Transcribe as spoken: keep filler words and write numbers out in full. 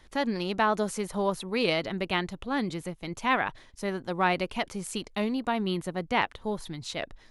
Suddenly, Baldos's horse reared and began to plunge as if in terror, so that the rider kept his seat only by means of adept horsemanship.